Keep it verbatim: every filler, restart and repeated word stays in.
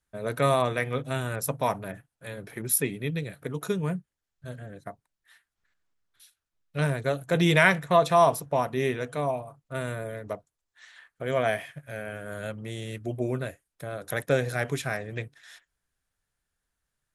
อ่าแล้วก็แรงเอ่อสปอร์ตหน่อยเออผิวสีนิดนึงอ่ะเป็นลูกครึ่งมั้งเออเออครับเออก็ก็ดีนะก็ชอบสปอร์ตดีแล้วก็เออแบบเขาเรียกว่าอะไรเออมีบูบูหน่อยก็คาแรคเตอร์คล้ายๆผู้ชายนิดนึง